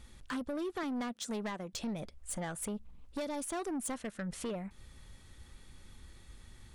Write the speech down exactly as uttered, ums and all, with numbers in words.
"I believe I am naturally rather timid," said Elsie, "yet I seldom suffer from fear."